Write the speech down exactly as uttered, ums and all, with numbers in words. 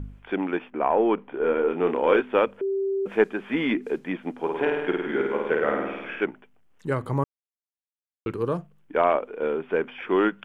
ziemlich laut äh, nun äußert, als hätte sie diesen Prozess geführt, was ja gar nicht stimmt. Ja, kann man, oder? Ja, äh, selbst schuld